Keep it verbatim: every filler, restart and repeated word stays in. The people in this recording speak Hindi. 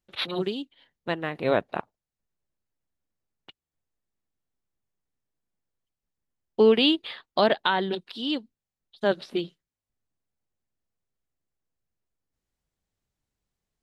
पूरी बना के बता। पूरी और आलू की सब्जी।